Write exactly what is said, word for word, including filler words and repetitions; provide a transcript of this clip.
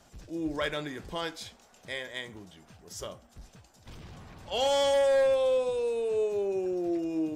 Ooh, right under your punch and angled you. What's up? Oh!